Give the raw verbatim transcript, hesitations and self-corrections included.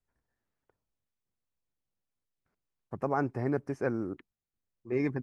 فطبعا انت هنا بتسأل اللي يجي في